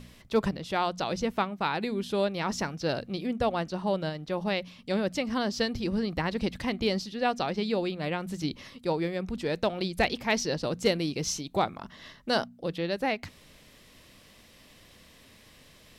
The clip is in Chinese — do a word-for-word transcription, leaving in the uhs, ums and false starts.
就可能需要找一些方法，例如说你要想着你运动完之后呢，你就会拥有健康的身体，或者你等下就可以去看电视，就是要找一些诱因来让自己有源源不绝的动力，在一开始的时候建立一个习惯嘛。那我觉得在